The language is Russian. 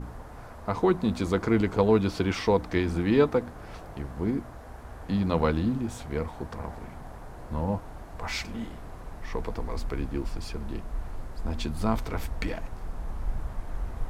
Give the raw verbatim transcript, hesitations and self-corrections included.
Охотники закрыли колодец решеткой из веток и, вы... и навалили сверху травы. «Ну, пошли!» — шепотом распорядился Сергей. «Значит, завтра в пять».